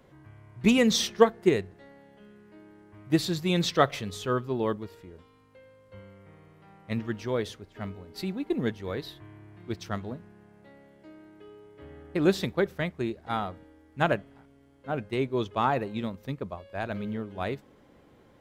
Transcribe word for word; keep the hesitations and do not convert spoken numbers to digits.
Be instructed. This is the instruction. Serve the Lord with fear. And rejoice with trembling. See, we can rejoice with trembling. Hey, listen, quite frankly, uh, not a, not a day goes by that you don't think about that. I mean, your life